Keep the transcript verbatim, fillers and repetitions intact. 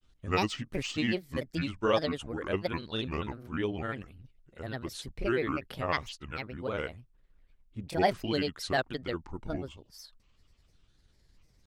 and that he perceived that these brothers were evidently men of real learning, and of a superior caste in every way, he joyfully accepted their proposals.